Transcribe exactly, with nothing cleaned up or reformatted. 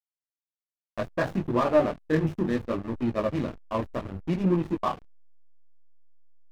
Està situada a l'extrem sud-est del nucli de la vila, al cementiri municipal.